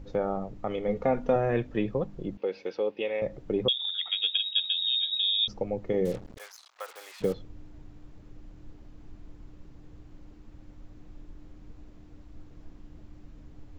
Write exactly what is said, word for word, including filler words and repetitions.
O sea, a mí me encanta el frijol y pues eso tiene frijol, es como que es súper delicioso.